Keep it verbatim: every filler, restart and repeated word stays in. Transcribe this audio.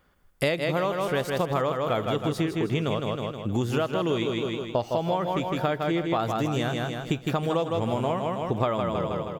এক ভাৰত শ্ৰেষ্ঠ ভাৰত কাৰ্যসূচীৰ অধীনত গুজৰাটলৈ অসমৰ শিক্ষাৰ্থীৰ পাঁচদিনীয়া শিক্ষামূলক ভ্ৰমণৰ শুভাৰম্ভ।